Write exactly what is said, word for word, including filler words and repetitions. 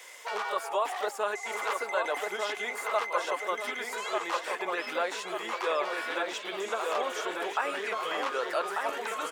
Und das war's, besser halt die Fresse in deiner Flüchtlingsnachbarschaft. Natürlich sind wir nicht in der gleichen Liga, denn ich bin je nach Wunsch und du eingegliedert.